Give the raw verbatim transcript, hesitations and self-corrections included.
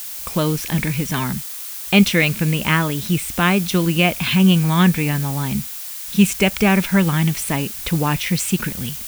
clothes under his arm. Entering from the alley, he spied Juliet hanging laundry on the line. He stepped out of her line of sight to watch her secretly